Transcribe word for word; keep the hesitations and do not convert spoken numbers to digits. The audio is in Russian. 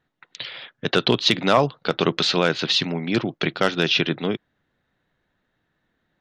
Это тот сигнал, который посылается всему миру при каждой очередной